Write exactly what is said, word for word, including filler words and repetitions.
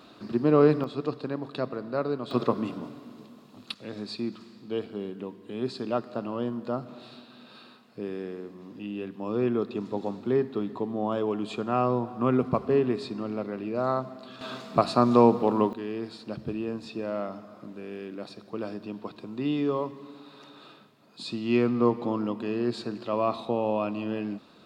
El primero es, nosotros tenemos que aprender de nosotros mismos. Es decir, desde lo que es el Acta noventa eh, y el modelo tiempo completo y cómo ha evolucionado, no en los papeles, sino en la realidad, pasando por lo que es la experiencia de las escuelas de tiempo extendido, siguiendo con lo que es el trabajo a nivel